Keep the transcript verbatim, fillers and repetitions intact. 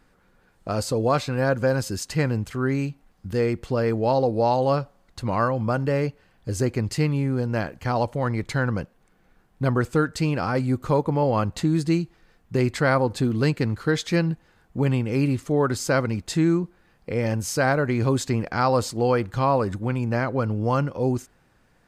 Uh, so Washington Adventist is ten and three. They play Walla Walla tomorrow, Monday, as they continue in that California tournament. Number thirteen, I U Kokomo on Tuesday. They traveled to Lincoln Christian, winning eighty-four to seventy-two. And Saturday hosting Alice Lloyd College, winning that one one oh.